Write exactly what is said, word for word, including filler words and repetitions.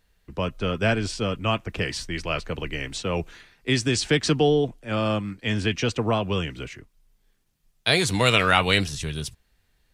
But uh, that is uh, not the case these last couple of games. So is this fixable, um, and is it just a Rob Williams issue? I think it's more than a Rob Williams issue at this point.